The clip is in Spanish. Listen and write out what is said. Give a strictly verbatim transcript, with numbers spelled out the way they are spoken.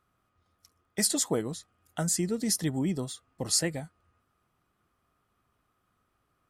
Estos juegos han sido distribuidos por Sega.